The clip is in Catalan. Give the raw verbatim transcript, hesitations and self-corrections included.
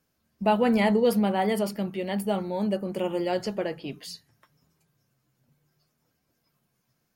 Va guanyar dues medalles als Campionats del món de contrarellotge per equips.